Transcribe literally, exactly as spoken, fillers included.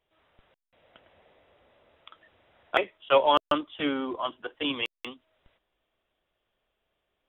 Okay, so on to, on to the theming.